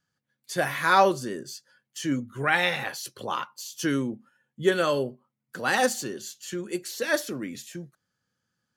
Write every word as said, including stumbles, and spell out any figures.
to houses, to grass plots, to, you know, glasses, to accessories, to